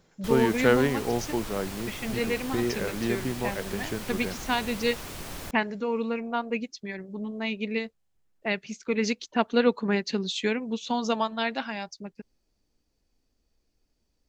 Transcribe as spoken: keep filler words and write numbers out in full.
So you're Doğruyu traveling bulmak with old için folks, ah, you need need to düşüncelerimi pay a little hatırlatıyorum bit more kendime. attention to Tabii ki them. sadece kendi doğrularımdan da gitmiyorum. Bununla ilgili e, psikolojik kitaplar okumaya çalışıyorum. Bu son zamanlarda hayatıma